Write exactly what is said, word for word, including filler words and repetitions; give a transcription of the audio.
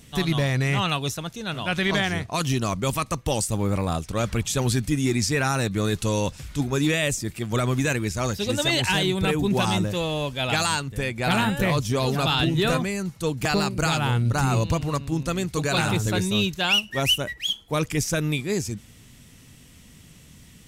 Statevi no, bene. No, no, questa mattina no. Statevi oggi, bene. Oggi no, abbiamo fatto apposta poi tra l'altro, eh, perché ci siamo sentiti ieri sera e abbiamo detto tu come ti vesti, perché volevamo evitare questa cosa. Secondo me hai un appuntamento galante. Galante, galante. galante. Oggi ho un sbaglio. appuntamento gala, bravo, galanti. bravo, proprio un appuntamento Con galante. Qualche sannita? Questa, qualche sannita. Eh, se...